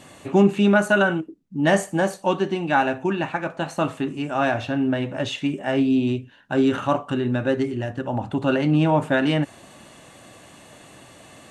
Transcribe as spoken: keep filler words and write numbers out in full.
يكون في مثلا ناس ناس اوديتنج على كل حاجه بتحصل في الاي اي، عشان ما يبقاش في اي اي خرق للمبادئ اللي هتبقى محطوطه، لان هو فعليا